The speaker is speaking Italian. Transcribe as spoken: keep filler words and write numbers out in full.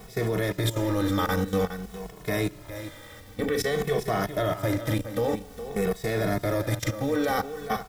se vorrebbe solo il manzo, ok? Io per esempio fa, allora, fa il tritto, ovvero sedano, carota e cipolla